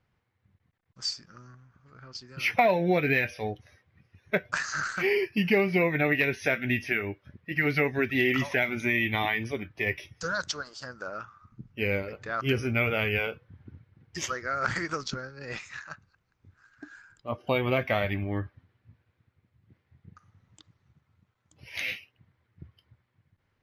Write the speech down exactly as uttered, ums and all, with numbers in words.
Let's see. Uh, what the hell's he doing? Oh, what an asshole. He goes over, now we get a seventy-two. He goes over at the eighty-sevens and eighty-nines. What a dick. They're not joining him, though. Yeah, he doesn't know that yet. He's like, oh, maybe they'll join me. Not playing with that guy anymore.